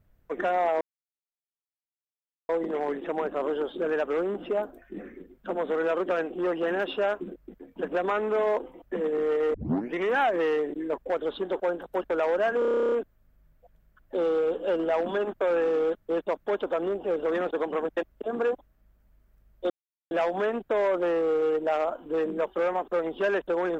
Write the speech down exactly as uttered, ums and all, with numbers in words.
Acá hoy nos movilizamos Desarrollo Social de la provincia, estamos sobre la ruta veintidós Yanaya, reclamando eh, dignidad de los cuatrocientos cuarenta puestos laborales, eh, el aumento de, de estos puestos también que el gobierno se comprometió en diciembre, el aumento de, la, de los programas provinciales según